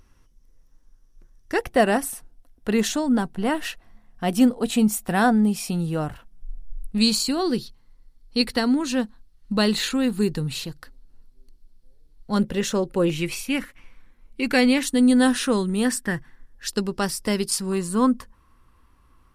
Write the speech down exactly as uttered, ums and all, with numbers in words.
Как-то раз пришел на пляж один очень странный сеньор. Веселый и, к тому же, большой выдумщик. Он пришел позже всех и, конечно, не нашел места, чтобы поставить свой зонт,